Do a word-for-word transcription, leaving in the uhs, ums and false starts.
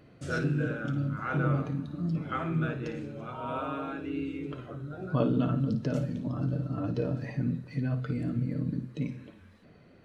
وسلم على محمد وآل محمد واللعن الدائم على أعدائهم إلى قيام يوم الدين.